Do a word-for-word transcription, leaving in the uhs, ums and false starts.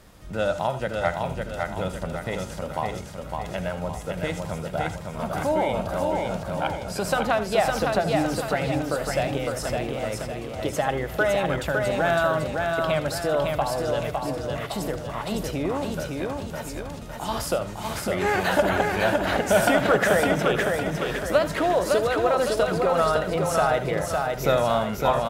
The object the tracking, object tracking goes from the face to the body, and then once the face comes back, the screen comes back. So sometimes, yeah, sometimes you lose framing for a second, somebody like gets out of your frame or turns around, the camera still follows them, it matches their body too. That's awesome, awesome. Super crazy. So that's cool. So what other stuff is going on inside here? So um.